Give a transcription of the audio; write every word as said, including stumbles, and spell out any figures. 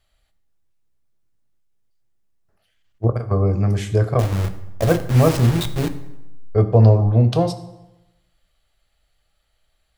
Ouais, ouais, ouais, non, mais je suis d'accord. Mais en fait, moi, c'est juste que euh, pendant longtemps,